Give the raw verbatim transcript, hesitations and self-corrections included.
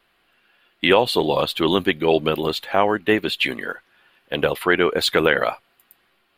He also lost to Olympic gold medalist Howard Davis Junior and Alfredo Escalera.